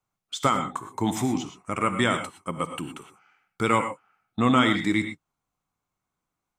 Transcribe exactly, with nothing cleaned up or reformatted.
stanco, confuso, arrabbiato, abbattuto. Però non hai il diritto